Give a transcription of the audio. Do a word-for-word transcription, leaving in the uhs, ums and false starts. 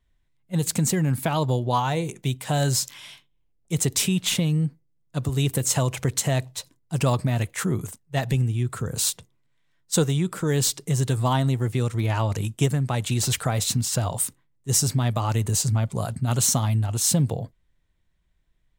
And it's considered infallible. Why? Because it's a teaching, a belief that's held to protect a dogmatic truth, that being the Eucharist. So the Eucharist is a divinely revealed reality given by Jesus Christ himself. This is my body, this is my blood, not a sign, not a symbol.